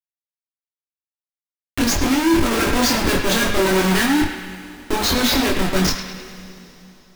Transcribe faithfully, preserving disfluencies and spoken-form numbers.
Instrument o recurs interposat per la demandant, consorci de compensació.